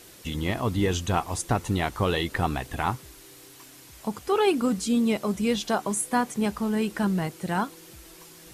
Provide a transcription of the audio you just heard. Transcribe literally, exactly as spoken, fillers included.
godzinie odjeżdża ostatnia kolejka metra? O której godzinie odjeżdża ostatnia kolejka metra?